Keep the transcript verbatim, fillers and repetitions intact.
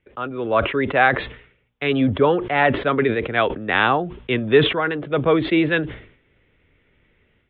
under the luxury tax and you don't add somebody that can help now in this run into the postseason,